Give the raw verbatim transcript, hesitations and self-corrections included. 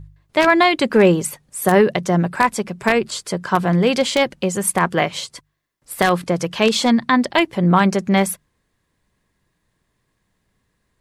There are no degrees, so a democratic approach to Coven leadership is established. Self-dedication and open-mindedness